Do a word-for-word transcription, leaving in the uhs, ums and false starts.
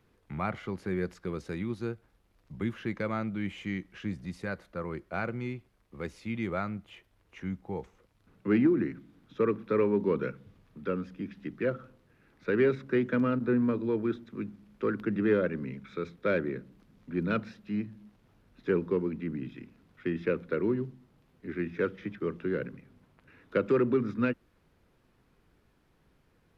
маршал Советского Союза, бывший командующий шестьдесят второй армией Василий Иванович Чуйков. В июле сорок второго года в Донских степях советское командование могло выставить только две армии в составе двенадцати стрелковых дивизий, шестьдесят вторую и шестьдесят четвёртую армию, которые были знать